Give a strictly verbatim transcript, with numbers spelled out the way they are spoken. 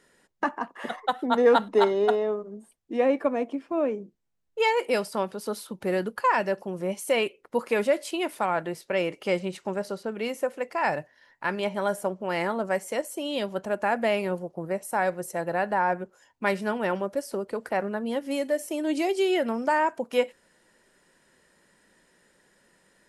Meu Deus. E aí, como é que foi? Eu sou uma pessoa super educada, conversei, porque eu já tinha falado isso pra ele, que a gente conversou sobre isso, e eu falei, cara, a minha relação com ela vai ser assim, eu vou tratar bem, eu vou conversar, eu vou ser agradável, mas não é uma pessoa que eu quero na minha vida, assim, no dia a dia, não dá, porque